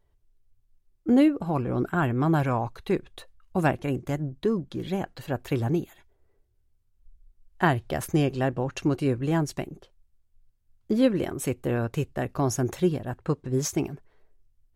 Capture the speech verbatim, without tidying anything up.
Nu håller hon armarna rakt ut och verkar inte ett dugg rädd för att trilla ner. Erka sneglar bort mot Julians bänk. Julian sitter och tittar koncentrerat på uppvisningen.